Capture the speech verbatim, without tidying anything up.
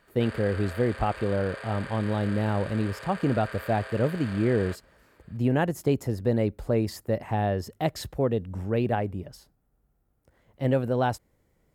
thinker who's very popular um, online now, and he was talking about the fact that over the years, the United States has been a place that has exported great ideas. And over the last